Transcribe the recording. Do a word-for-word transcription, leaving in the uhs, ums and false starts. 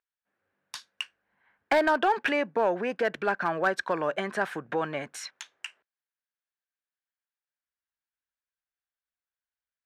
Eno don play ball wey get black and white colour enter football net.